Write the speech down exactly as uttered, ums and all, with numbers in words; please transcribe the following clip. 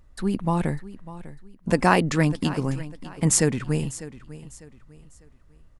Sweet water. The guide drank eagerly, and so did we.